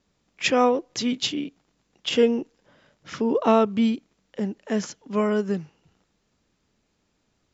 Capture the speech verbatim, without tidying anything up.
Chao Tzee Cheng, Cheng Foo Ah Bee and S Varathan